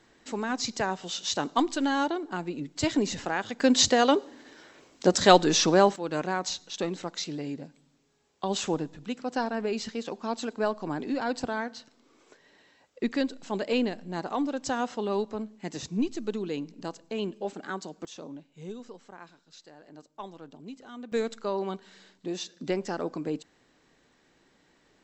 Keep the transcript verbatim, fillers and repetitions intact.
informatietafels staan ambtenaren aan wie u technische vragen kunt stellen. Dat geldt dus zowel voor de raadssteunfractieleden als voor het publiek wat daar aanwezig is. Ook hartelijk welkom aan u uiteraard. U kunt van de ene naar de andere tafel lopen. Het is niet de bedoeling dat één of een aantal personen heel veel vragen gaan stellen en dat anderen dan niet aan de beurt komen. Dus denk daar ook een beetje